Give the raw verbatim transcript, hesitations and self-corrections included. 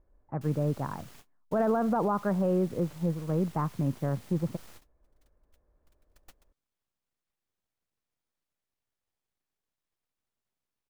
everyday guy. What I love about Walker Hayes is his laid-back nature. He's a